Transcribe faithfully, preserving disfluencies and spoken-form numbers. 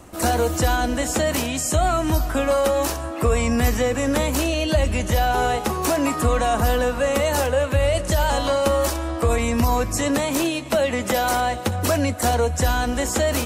थारो चांद सरी सो मुखड़ो कोई नजर नहीं लग जाए, वनी थोड़ा हलवे हलवे चालो कोई मोच नहीं पड़ जाए, बनी थारो चांद सरी।